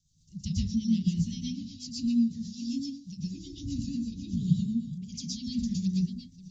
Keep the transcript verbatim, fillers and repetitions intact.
definitely isolating. So when you're feeling the, the